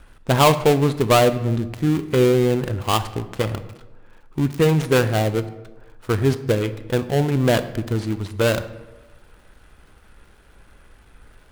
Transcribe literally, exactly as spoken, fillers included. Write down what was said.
The household was divided into two alien and hostile camps, who changed their habits for his sake and only met because he was there.